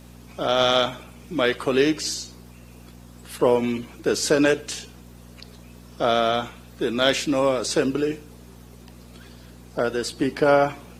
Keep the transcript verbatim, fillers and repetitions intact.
uh, my colleagues from the Senate, uh, the National Assembly, uh, the Speaker,